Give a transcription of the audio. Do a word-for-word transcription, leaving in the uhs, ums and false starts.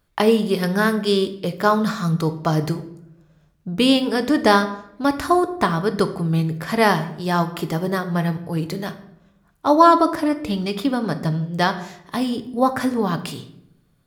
ꯑꯩꯒꯤ ꯑꯉꯥꯡꯒꯤ ꯑꯦꯀꯥꯎꯟꯠ ꯍꯥꯡꯗꯣꯛꯄ ꯑꯗꯨ ꯕꯦꯡꯛ ꯑꯗꯨꯗ ꯃꯊꯧ ꯇꯥꯕ ꯗꯣꯀꯨꯃꯦꯟꯠ ꯈꯔ ꯌꯥꯎꯈꯤꯗꯕꯅ ꯃꯔꯝ ꯑꯣꯏꯗꯨꯅ ꯑꯋꯥꯕ ꯈꯔ ꯊꯦꯡꯅꯈꯤꯕ ꯃꯇꯝꯗ ꯑꯩ ꯋꯥꯈꯜ ꯋꯥꯈꯤ꯫